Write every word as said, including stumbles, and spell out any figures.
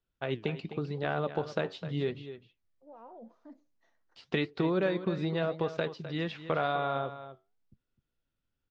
Aí tem que cozinhar ela por sete dias. Uau! Tritura e cozinha ela por sete dias para